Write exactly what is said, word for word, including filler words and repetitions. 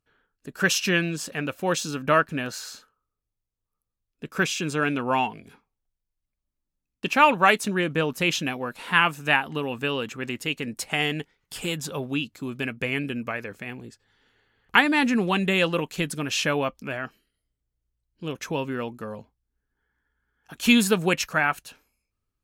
the Christians and the forces of darkness, the Christians are in the wrong. The Child Rights and Rehabilitation Network have that little village where they take in ten kids a week who have been abandoned by their families. I imagine one day a little kid's going to show up there, a little twelve-year-old girl, accused of witchcraft,